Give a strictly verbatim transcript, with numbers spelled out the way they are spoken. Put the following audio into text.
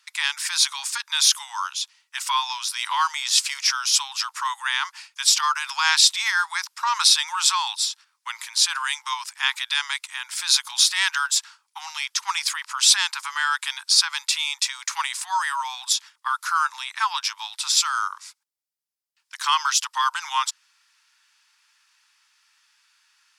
and physical fitness scores. It follows the Army's Future Soldier program that started last year with promising results. When considering both academic and physical standards, only twenty-three percent of American seventeen to twenty-four-year-olds are currently eligible to serve. The Commerce Department wants